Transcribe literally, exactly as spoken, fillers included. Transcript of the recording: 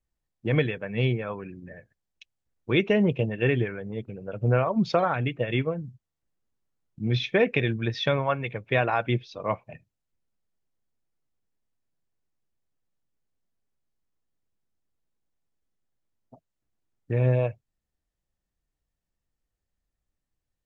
ايام اليابانيه وال... وايه تاني كان غير اليابانيه كنا بنلعب؟ كنا بنلعب مصارعه عليه تقريبا. مش فاكر البلاي ستيشن واحد كان فيه العاب ايه بصراحه يعني. ياه.